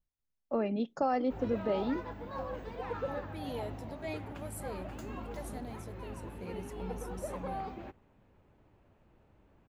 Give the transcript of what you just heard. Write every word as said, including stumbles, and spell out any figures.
Oi, Nicole, tudo bem? Oi, Bia, tudo bem com você? Como que tá sendo aí sua terça-feira, esse começo de semana?